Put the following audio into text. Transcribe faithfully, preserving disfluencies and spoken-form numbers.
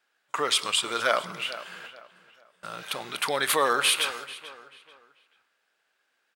Christmas if it happens. Uh, it's on the twenty-first.